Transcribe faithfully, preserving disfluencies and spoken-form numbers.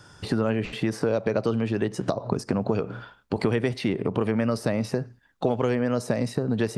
na justiça, eu ia pegar todos os meus direitos e tal, coisa que não ocorreu. Porque eu reverti, eu provei minha inocência, como eu provei minha inocência, no dia seguinte